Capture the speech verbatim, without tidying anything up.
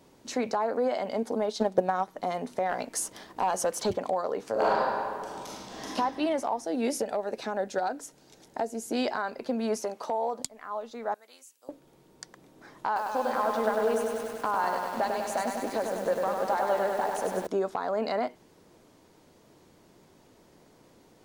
treat diarrhea and inflammation of the mouth and pharynx, uh, so it's taken orally for that. Cadvine is also used in over-the-counter drugs. As you see, um, it can be used in cold and allergy remedies. Uh, cold and allergy remedies, uh, that makes sense because of the bronchodilator effects of the theophylline in it.